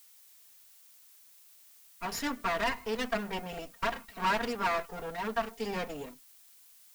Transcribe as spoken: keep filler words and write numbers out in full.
El seu pare era també militar que va arribar a coronel d'artilleria.